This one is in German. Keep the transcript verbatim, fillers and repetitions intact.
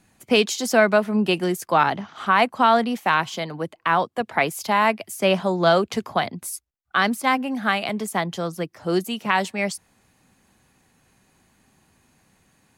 It's Paige DeSorbo from Giggly Squad. High quality fashion without the price tag. Say hello to Quince. I'm snagging high-end essentials like cozy cashmere.